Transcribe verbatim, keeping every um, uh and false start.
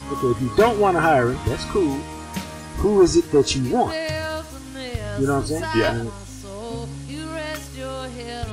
Okay, if you don't want to hire him, that's cool. Who is it that you want? You know what I'm saying? Yeah.